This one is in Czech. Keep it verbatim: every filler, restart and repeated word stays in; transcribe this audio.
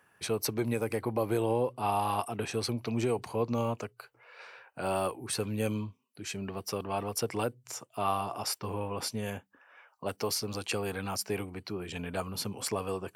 co by mě tak jako bavilo a, a došel jsem k tomu, že je obchod, no tak uh, už jsem v něm tuším dvacet dva dvacet let a, a z toho vlastně letos jsem začal jedenáctý rok bytu, takže nedávno jsem oslavil tak